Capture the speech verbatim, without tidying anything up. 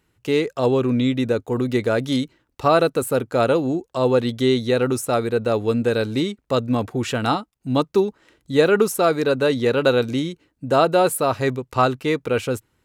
ಕ್ಕೆ ಅವರು ನೀಡಿದ ಕೊಡುಗೆಗಾಗಿ ಭಾರತ ಸರ್ಕಾರವು ಅವರಿಗೆ ಎರಡು ಸಾವಿರದ ಒಂದರಲ್ಲಿ ಪದ್ಮಭೂಷಣ ಮತ್ತು ಎರಡು ಸಾವಿರದ ಎರಡರಲ್ಲಿ ದಾದಾಸಾಹೆಬ್ ಫಾಲ್ಕೆ ಪ್ರಶಸ್ತಿ